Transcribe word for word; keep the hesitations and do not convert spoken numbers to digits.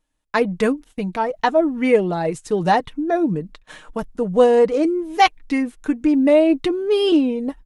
I don't think I ever realized till that moment what the word invective could be made to mean.